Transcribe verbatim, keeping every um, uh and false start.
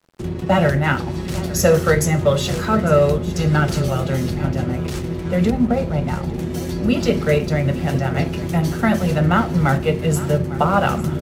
better now. So for example, Chicago did not do well during the pandemic. They're doing great right now. We did great during the pandemic, and currently the mountain market is the bottom